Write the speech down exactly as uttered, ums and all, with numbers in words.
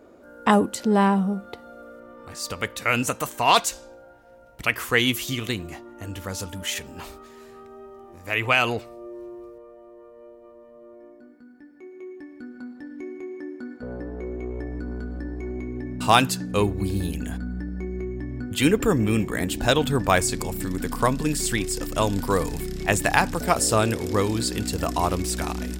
out loud. My stomach turns at the thought, but I crave healing and resolution. Very well. Haunt a Ween. Juniper Moonbranch pedaled her bicycle through the crumbling streets of Elm Grove as the apricot sun rose into the autumn sky.